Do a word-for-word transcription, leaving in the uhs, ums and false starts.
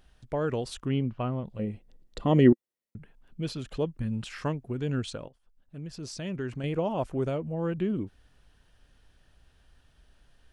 Bartle screamed violently. Tommy roared. Missus Clubpin shrunk within herself, and Missus Sanders made off without more ado.